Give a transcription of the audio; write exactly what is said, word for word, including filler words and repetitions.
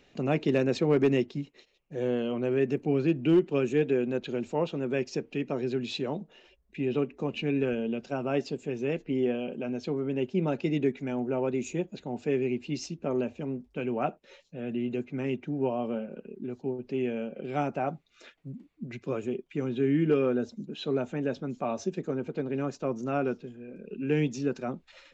partenaire qui est la Nation Wabanaki. Euh, on avait déposé deux projets de Natural Force, on avait accepté par résolution. Puis eux autres continuaient, le, le travail se faisait. Puis euh, la Nation Wabanaki, il manquait des documents. On voulait avoir des chiffres parce qu'on fait vérifier ici par la firme de l'O A P, euh, des documents et tout, voir euh, le côté euh, rentable du projet. Puis on les a eu là, la, sur la fin de la semaine passée. Fait qu'on a fait une réunion extraordinaire là, t- lundi le trente.